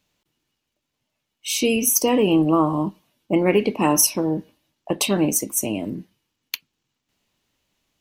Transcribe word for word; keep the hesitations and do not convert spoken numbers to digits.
She's studying law and ready to pass her attorney's exam.